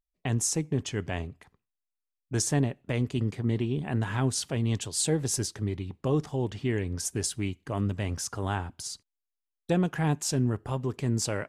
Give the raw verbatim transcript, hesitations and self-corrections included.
and Signature Bank. The Senate Banking Committee and the House Financial Services Committee both hold hearings this week on the bank's collapse. Democrats and Republicans are